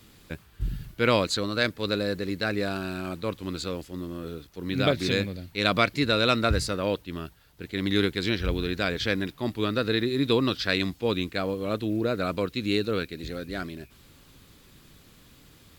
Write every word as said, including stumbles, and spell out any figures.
Però il secondo tempo delle, dell'Italia a Dortmund è stato formidabile e la partita dell'andata è stata ottima, perché le migliori occasioni ce l'ha avuto l'Italia, cioè nel computo andata e ritorno c'hai un po' di incavolatura, te la porti dietro perché diceva diamine